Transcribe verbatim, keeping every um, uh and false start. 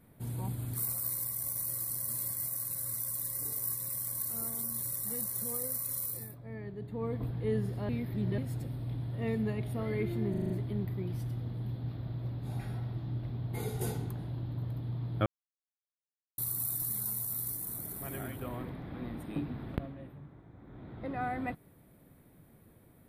um, the torque, or the torque is uh, decreased, and the acceleration is increased. My name is Dylan. My name is Dean. I'm Nathan. And our